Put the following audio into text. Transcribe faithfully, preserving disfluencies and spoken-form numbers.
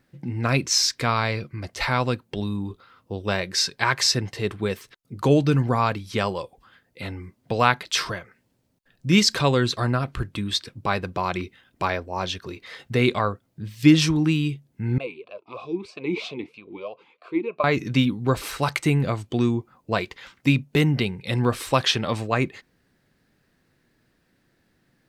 night sky metallic blue legs accented with goldenrod yellow and black trim. These colors are not produced by the body biologically. They are visually made, a hallucination, if you will, created by the reflecting of blue light, the bending and reflection of light